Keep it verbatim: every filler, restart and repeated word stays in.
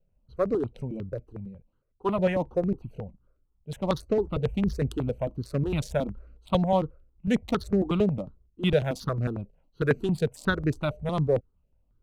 Så vadå jag tror jag är bättre än er? Kolla var jag har kommit ifrån. Du ska vara stolt att det finns en kille faktiskt som är serb. Som har lyckats någorlunda i det här samhället. Så det finns ett serbiskt efternamn bakom.